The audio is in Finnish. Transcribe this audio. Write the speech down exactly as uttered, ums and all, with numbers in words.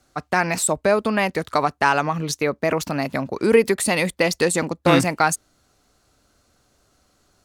tänne sopeutuneet, jotka ovat täällä mahdollisesti jo perustaneet jonkun yrityksen yhteistyössä jonkun toisen mm. kanssa.